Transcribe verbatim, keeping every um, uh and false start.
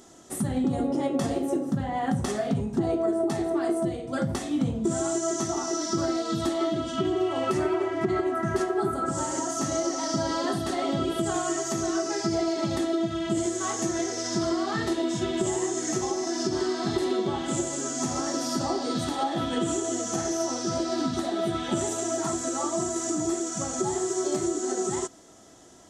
Saying came way too fast, grading papers, where's my stapler, feeding drama, chocolate brains, and juvenile brown pennies. It was a blast, and at last day we started suffocating. Then my friend Sean, and she gathered all the time to buy one, so it's hard, but he was our only just voices out the old school, but left in the back.